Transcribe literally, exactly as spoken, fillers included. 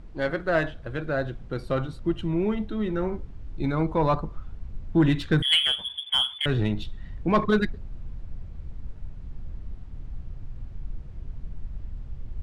É verdade, é verdade. O pessoal discute muito e não, e não coloca políticas pra gente. Uma coisa que